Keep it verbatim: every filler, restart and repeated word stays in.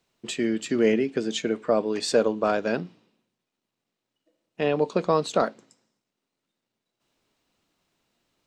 to two eighty because it should have probably settled by then. And we'll click on Start.